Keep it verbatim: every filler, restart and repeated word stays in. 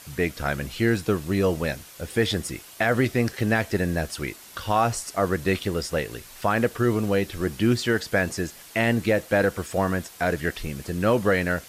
big time. And here's the real win. Efficiency. Everything's connected in NetSuite. Costs are ridiculous lately. Find a proven way to reduce your expenses and get better performance out of your team. It's a no-brainer.